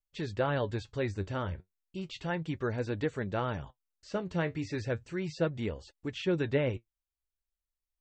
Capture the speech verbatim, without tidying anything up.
Each dial displays the time. Each timekeeper has a different dial. Some timepieces have three subdials, which show the day.